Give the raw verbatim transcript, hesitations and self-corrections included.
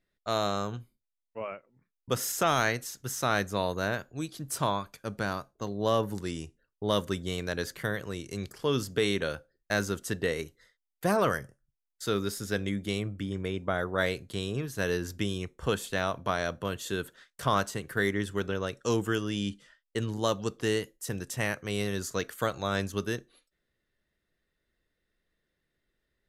Um, what? Besides, besides all that, we can talk about the lovely, lovely game that is currently in closed beta as of today, Valorant. So this is a new game being made by Riot Games that is being pushed out by a bunch of content creators where they're like overly in love with it. Tim the Tatman is like front lines with it.